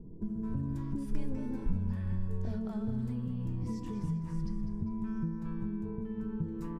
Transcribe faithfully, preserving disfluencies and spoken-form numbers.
skipping the path of least resistance.